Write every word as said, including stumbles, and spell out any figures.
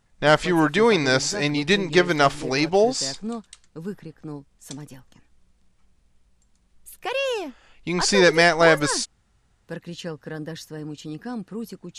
Now, if you were doing this and you didn't give enough labels, you can see that MATLAB is